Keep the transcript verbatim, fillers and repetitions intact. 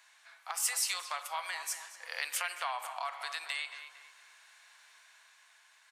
assess your performance in front of or within the